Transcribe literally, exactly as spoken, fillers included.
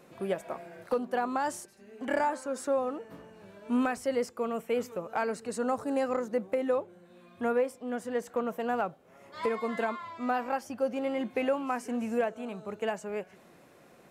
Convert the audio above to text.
Pues ya está. Contra más rasos son, más se les conoce esto. A los que son ojinegros de pelo, ¿no ves? No se les conoce nada. Pero contra más rásico tienen el pelo, más hendidura tienen, porque las ovejas...